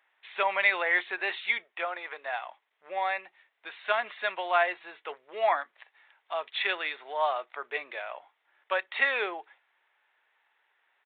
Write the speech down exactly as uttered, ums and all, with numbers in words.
So many layers to this you don't even know. One, the sun symbolizes the warmth of Chili's love for Bingo. But two,